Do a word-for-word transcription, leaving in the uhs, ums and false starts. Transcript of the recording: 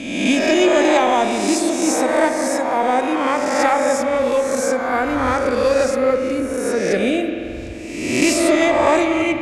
इतनी बड़ी आबादी, विश्व की सत्रह प्रतिशत आबादी, मात्र चार दशमलव दो प्रतिशत पानी, मात्र दो दशमलव तीन प्रतिशत जमीन, विश्व में पर यूनिट